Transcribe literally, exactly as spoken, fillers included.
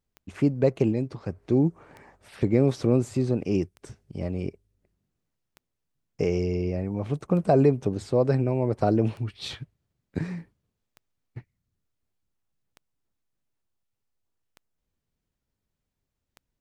الفيدباك اللي انتوا خدتوه في جيم اوف ثرونز سيزون تمانية يعني. إيه يعني المفروض تكونوا اتعلمتوا، بس واضح ان هم ما اتعلموش.